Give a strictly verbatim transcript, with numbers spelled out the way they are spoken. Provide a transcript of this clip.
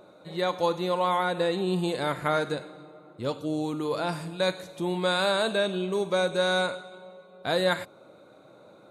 يقدر عليه أحد يقول أهلكت مالا لبدا أيحسب